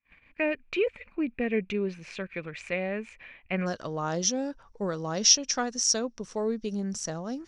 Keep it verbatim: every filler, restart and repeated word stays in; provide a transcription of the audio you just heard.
Uh, do you think we'd better do as the circular says and let Elijah or Elisha try the soap before we begin selling?